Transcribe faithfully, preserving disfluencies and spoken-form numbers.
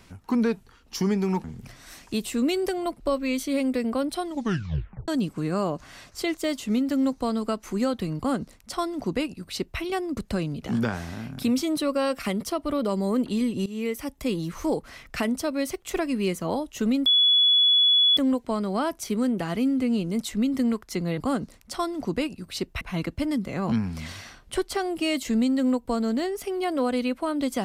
근데 주민등록 이 주민등록법이 시행된 건 천구백 년이고요. 실제 주민등록번호가 부여된 건 천구백육십팔 년부터입니다. 네. 김신조가 간첩으로 넘어온 일 이일 사태 이후 간첩을 색출하기 위해서 주민 등록번호와 지문 날인 등이 있는 주민등록증을 건 천구백육십팔 발급했는데요. 음. 초창기의 주민등록번호는 생년월일이 포함되지